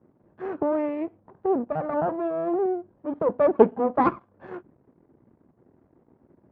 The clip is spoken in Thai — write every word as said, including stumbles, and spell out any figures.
อุ้ยตื่นเต้นแล้วมึงมึงตื่นเต้นสิกูปะ